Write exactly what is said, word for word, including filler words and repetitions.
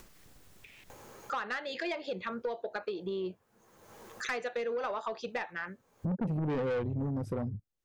ก่อนหน้านี้ก็ยังเห็นทำตัวปกติดีใครจะไปรู้หรอว่าเขาคิดแบบนั้นممكن تجيب لي ايه مثلا